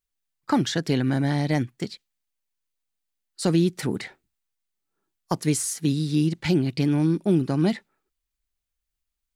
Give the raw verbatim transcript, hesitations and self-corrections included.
kanskje til og med med renter. Så vi tror at hvis vi gir penger til noen ungdommer,